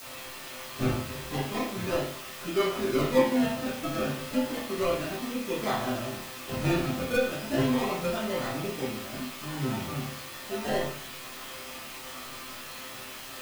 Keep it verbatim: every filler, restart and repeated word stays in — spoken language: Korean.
그거 그 옆에 그거 그거 하기 되지 않아요. 선생님하고 그 상대가 아니기 때문에. 근데